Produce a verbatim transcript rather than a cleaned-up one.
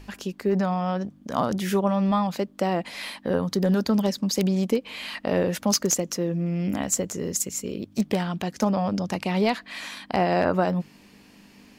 Et que dans, dans, du jour au lendemain, en fait, t'as, euh, on te donne autant de responsabilités. Euh, je pense que ça te, ça te, c'est, c'est hyper impactant dans, dans ta carrière. Euh, voilà, donc